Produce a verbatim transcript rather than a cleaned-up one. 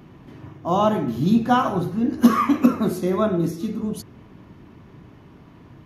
और घी का उस दिन सेवन निश्चित रूप से